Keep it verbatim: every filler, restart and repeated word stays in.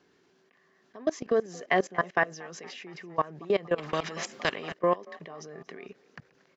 Number sequence is S nine five zero six three two one B and date of birth is third April two thousand three.